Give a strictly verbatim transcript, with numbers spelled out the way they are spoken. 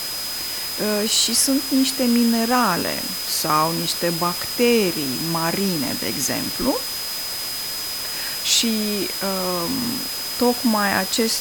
Și sunt niște minerale sau niște bacterii marine, de exemplu, și tocmai acest